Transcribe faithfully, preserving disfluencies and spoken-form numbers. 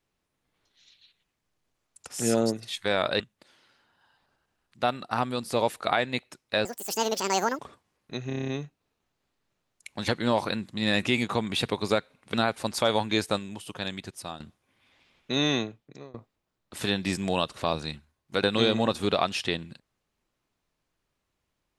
Das ist Ja. richtig schwer. Ey. Dann haben wir uns darauf geeinigt, er sucht sich so schnell wie möglich eine neue Wohnung. Mhm. Und ich habe ihm auch in, mir entgegengekommen, ich habe auch gesagt, wenn du innerhalb von zwei Wochen gehst, dann musst du keine Miete zahlen. Mhm. Ja. Für den, diesen Monat quasi. Weil der neue Mhm. Monat würde anstehen.